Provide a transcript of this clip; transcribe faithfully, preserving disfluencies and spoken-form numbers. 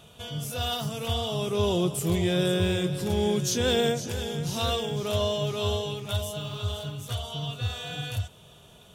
زهرا رو توی کوچه، حورا رو